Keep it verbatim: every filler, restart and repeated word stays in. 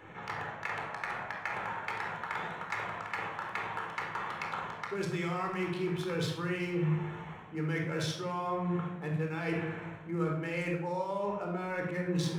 Because the Army keeps us free, you make us strong, and tonight you have made all Americans